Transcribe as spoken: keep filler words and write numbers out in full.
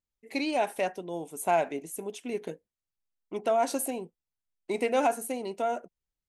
cria afeto novo, sabe? Ele se multiplica. Então, eu acho assim, entendeu o raciocínio? Então,